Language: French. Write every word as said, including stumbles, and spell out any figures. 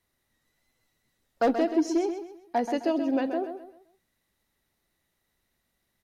Un tapissier ? À sept heures du matin ?